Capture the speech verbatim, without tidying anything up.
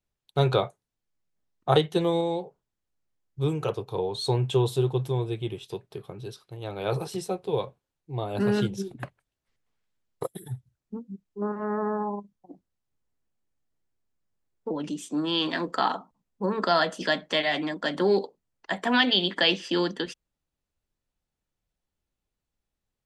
なんか、相手の文化とかを尊重することのできる人っていう感じですかね。なんか優しさとは、まあ優しいんですかうん。ね。うん、そうですね。なんか、文化が違ったら、なんかどう、頭で理解しようと